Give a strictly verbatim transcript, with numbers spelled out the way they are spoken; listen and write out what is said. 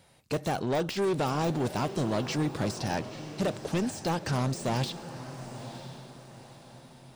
Get that luxury vibe without the luxury price tag. Hit up quince dot com slash